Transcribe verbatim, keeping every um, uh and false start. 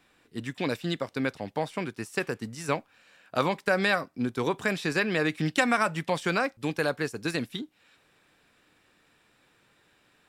Et du coup, on a fini par te mettre en pension de tes sept à tes dix ans, avant que ta mère ne te reprenne chez elle, mais avec une camarade du pensionnat, dont elle appelait sa deuxième fille.